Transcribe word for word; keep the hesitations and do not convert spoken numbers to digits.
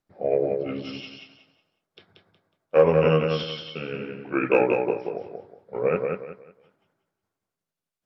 all these elements in great auto platform, all right?